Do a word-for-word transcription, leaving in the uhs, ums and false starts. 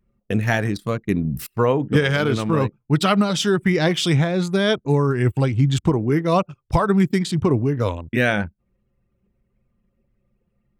and had his fucking fro going. Yeah, had his fro, like, which I'm not sure if he actually has that or if like he just put a wig on. Part of me thinks he put a wig on. Yeah.